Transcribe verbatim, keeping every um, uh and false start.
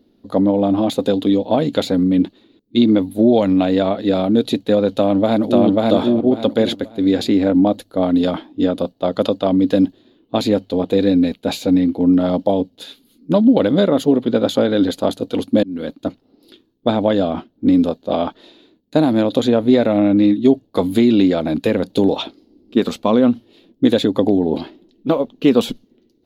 joka me ollaan haastateltu jo aikaisemmin viime vuonna ja, ja nyt sitten otetaan vähän uutta, vähän uutta perspektiiviä siihen matkaan ja, ja tota, katsotaan, miten asiat ovat edenneet tässä niin kuin about, no vuoden verran suurin piirtein tässä on edellisestä haastattelusta mennyt, että vähän vajaa, niin tota, tänään meillä on tosiaan vieraana niin Jukka Viljanen, tervetuloa. Kiitos paljon. Mitäs Jukka kuuluu? No kiitos